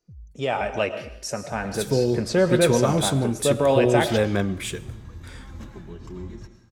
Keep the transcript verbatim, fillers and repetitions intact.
Yeah, like sometimes it's, it's for, conservative, to allow sometimes someone it's liberal. To pause it's actually their membership.